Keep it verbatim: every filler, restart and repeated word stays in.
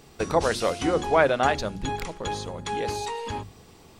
The copper sword. You acquired an item. The copper sword. Yes.